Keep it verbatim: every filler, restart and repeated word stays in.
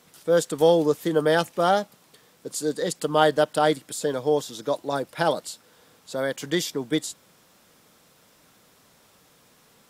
First of all, the thinner mouth bar. It's estimated up to eighty percent of horses have got low palates. So our traditional bits